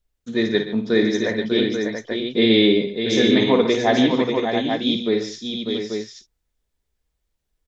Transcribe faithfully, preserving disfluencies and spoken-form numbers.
desde el punto de vista que eh, pues es mejor dejar ir, dejar ir y pues, y pues,